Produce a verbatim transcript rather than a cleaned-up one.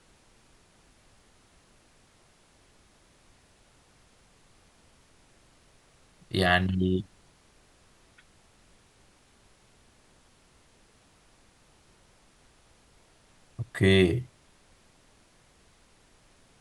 يعني اوكي.